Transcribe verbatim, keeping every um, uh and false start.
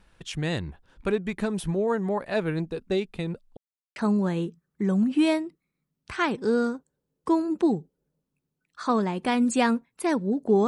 rich men, but it becomes more and more evident that they can 称为龙渊、太阿、工部。后来干将在吴国